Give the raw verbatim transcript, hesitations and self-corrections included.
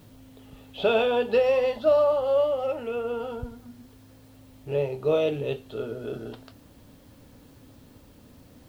se désolent les goélettes.